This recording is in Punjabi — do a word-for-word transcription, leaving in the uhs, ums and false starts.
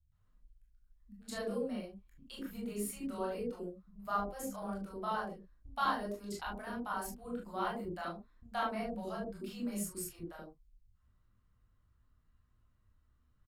ਜਦੋਂ ਮੈਂ ਇੱਕ ਵਿਦੇਸੀ ਦੌਰੇ ਤੋਂ ਵਾਪਸ ਆਉਣ ਤੋਂ ਬਾਅਦ ਭਾਰਤ ਵਿੱਚ ਆਪਣਾ ਪਾਸਪੋਰਟ ਗੁਆ ਦਿੱਤਾ ਤਾਂ ਮੈਂ ਬਹੁਤ ਦੁਖੀ ਮਹਿਸੂਸ ਕੀਤਾ।